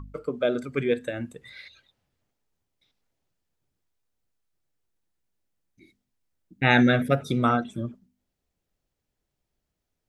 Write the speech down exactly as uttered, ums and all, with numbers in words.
troppo bello, troppo divertente. Eh, ma infatti immagino.